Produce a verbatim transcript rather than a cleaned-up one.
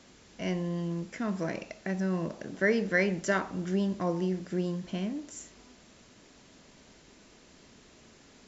and kind of like I don't know very very dark green olive green pants